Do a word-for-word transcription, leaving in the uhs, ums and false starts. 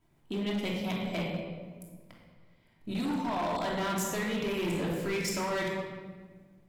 even if they can't pay. U-Haul announced thirty days of free storage